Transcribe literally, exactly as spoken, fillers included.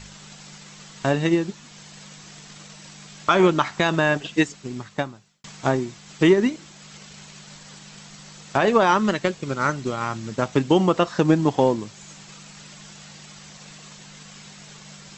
هل هي دي؟ ايوه المحكمة مش اسم المحكمة. ايوه هي دي. ايوه يا عم انا اكلت من عنده يا عم، ده في البوم طخ منه خالص.